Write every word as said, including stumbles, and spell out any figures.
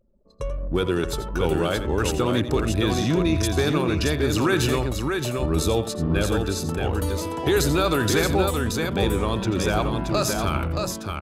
Whether it's a co-write or Stoney putting his unique spin on a Jenkins original, results never disappoint. Here's another example, made it onto his album, Us Time.